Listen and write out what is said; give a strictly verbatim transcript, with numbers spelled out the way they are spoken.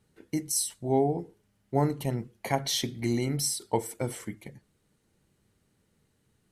From its walls one can catch a glimpse of Africa.